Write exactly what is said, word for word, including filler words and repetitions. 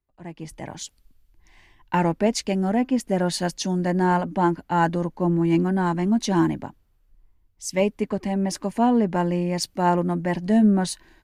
rekisteros. Aro petskengo rekisterossast sundenal bank aadur komujengo naavengo tjaaniba. Sveittikot hemmesko fallibaliies paaluno berdömmös